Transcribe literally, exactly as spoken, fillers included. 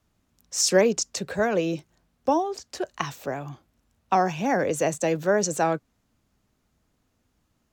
Straight to curly, bald to afro. Our hair is as diverse as our